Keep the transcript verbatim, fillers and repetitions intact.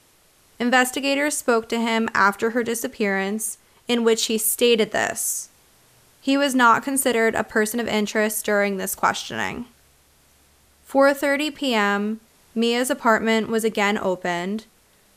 Investigators spoke to him after her disappearance, in which he stated this. He was not considered a person of interest during this questioning. four thirty p m, Mia's apartment was again opened.